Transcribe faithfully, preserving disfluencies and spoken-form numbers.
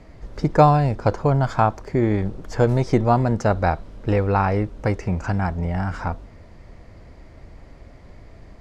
พี่ก้อยขอโทษนะครับคือเชิญไม่คิดว่ามันจะแบบเลวร้ายไปถึงขนาดนี้ครับ